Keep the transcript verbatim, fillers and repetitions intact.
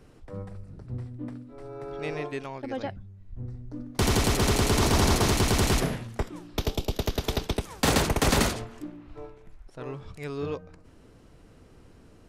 नहीं नहीं दे लूंगा भाई। Ntar lu, ngil dulu.